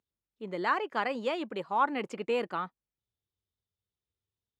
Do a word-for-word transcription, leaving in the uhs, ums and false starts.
இந்த லாரிக்காரன் ஏன் இப்படி ஹார்ன் அடிச்சுக்கிட்டே இருக்கான்?